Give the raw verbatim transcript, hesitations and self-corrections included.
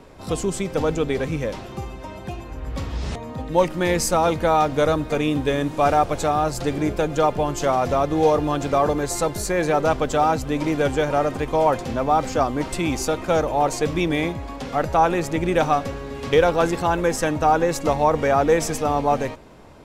ख़ुसूसी तवज्जो दे रही है। मुल्क में इस साल का गर्म तरीन दिन पारा पचास डिग्री तक जा पहुंचा। दादू और मोहनजोदाड़ो में सबसे ज्यादा पचास डिग्री दर्जा हरारत रिकॉर्ड। नवाबशाह, मिट्टी, सखर और सिब्बी में अड़तालीस डिग्री रहा। डेरा गाजी खान में सैंतालीस, लाहौर बयालीस, इस्लामाबाद